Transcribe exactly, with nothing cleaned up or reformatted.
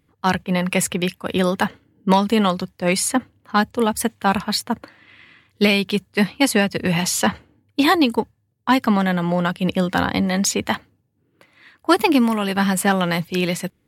arkinen keskiviikkoilta. Me oltiin oltu töissä, haettu lapset tarhasta, leikitty ja syöty yhdessä. Ihan niin kuin aika monena muunakin iltana ennen sitä. Kuitenkin mulla oli vähän sellainen fiilis, että